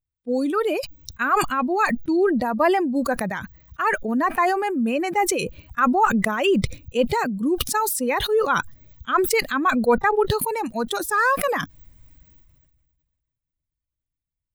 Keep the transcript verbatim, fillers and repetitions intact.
ᱯᱳᱭᱞᱳ ᱨᱮ ᱟᱢ ᱟᱵᱚᱣᱟᱜ ᱴᱩᱨ ᱰᱟᱵᱚᱞ ᱮᱢ ᱵᱩᱠ ᱟᱠᱟᱫᱟ ᱟᱨ ᱚᱱᱟ ᱛᱟᱭᱚᱢ ᱮᱢ ᱢᱮᱱ ᱮᱫᱟ ᱡᱮ ᱟᱵᱚᱣᱟᱜ ᱜᱟᱭᱤᱰ ᱮᱴᱟᱜ ᱜᱨᱩᱯ ᱥᱟᱶ ᱥᱮᱭᱟᱨ ᱦᱩᱭᱩᱜᱼᱟ ᱾ ᱟᱢ ᱪᱮᱫ ᱟᱢᱟᱜ ᱜᱚᱴᱟ ᱵᱩᱴᱟᱹ ᱠᱷᱚᱱᱮᱢ ᱚᱪᱚᱜ ᱥᱟᱦᱟ ᱟᱠᱟᱱᱟ ?